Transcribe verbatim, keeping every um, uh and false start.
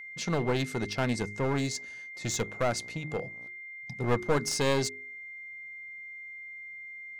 intentional way for the Chinese authorities to suppress people. The report says